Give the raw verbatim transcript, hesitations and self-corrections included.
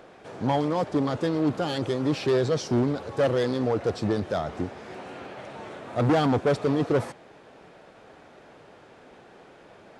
ma un'ottima tenuta anche in discesa su terreni molto accidentati. Abbiamo questo microfono